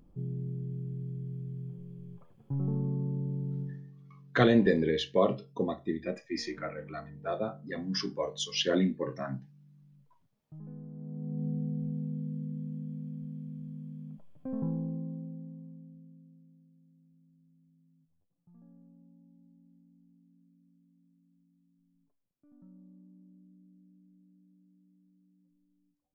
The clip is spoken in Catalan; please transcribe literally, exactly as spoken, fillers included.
Cal entendre esport com a activitat física reglamentada i amb un suport social important.